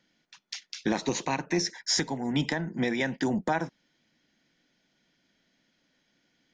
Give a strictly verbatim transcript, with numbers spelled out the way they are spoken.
Las dos partes se comunican mediante un par